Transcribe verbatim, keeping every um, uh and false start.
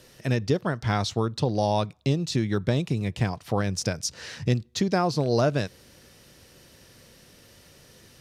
and a different password to log into your banking account, for instance. In two thousand eleven,